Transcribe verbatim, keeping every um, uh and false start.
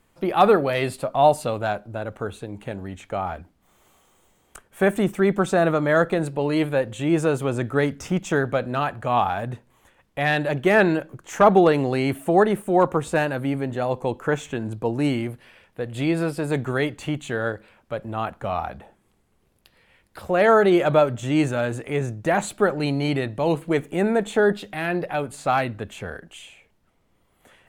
Be other ways to also that, that a person can reach God. fifty-three percent of Americans believe that Jesus was a great teacher but not God. And again, troublingly, forty-four percent of evangelical Christians believe that Jesus is a great teacher but not God. Clarity about Jesus is desperately needed both within the church and outside the church.